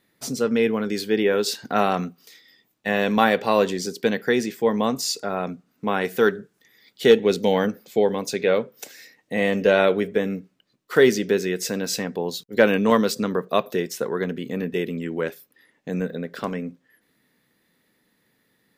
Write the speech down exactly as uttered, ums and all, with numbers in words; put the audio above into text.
Since I've made one of these videos, um, and my apologies, it's been a crazy four months. Um, my third kid was born four months ago, and uh, we've been crazy busy at Cygnus Samples. We've got an enormous number of updates that we're going to be inundating you with in the, in the coming